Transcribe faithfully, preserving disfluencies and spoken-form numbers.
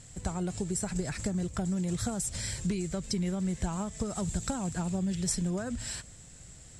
يتعلق بسحب أحكام القانون الخاص بضبط نظام التعاقد أو تقاعد أعضاء مجلس النواب